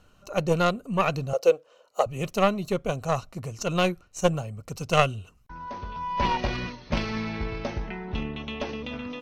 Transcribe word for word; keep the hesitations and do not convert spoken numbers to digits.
عدنان معدناتن أب إيرتران إثيوبيان كا كجلتلنايو سناي مكتتال